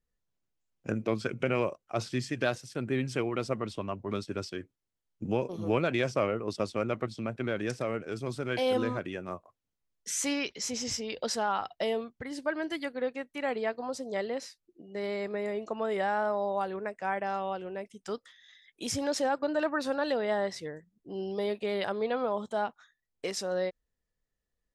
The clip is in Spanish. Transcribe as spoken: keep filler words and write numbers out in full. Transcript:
Entonces, pero así si te hace sentir insegura esa persona, por decir así. ¿Vos, Ujú. vos le harías saber? O sea, ¿sos la persona que le haría saber? Eso se le, le Em, dejaría nada. sí, sí, sí, sí. O sea, em, principalmente yo creo que tiraría como señales de medio de incomodidad o alguna cara o alguna actitud. Y si no se da cuenta la persona, le voy a decir. Mm, Medio que a mí no me gusta eso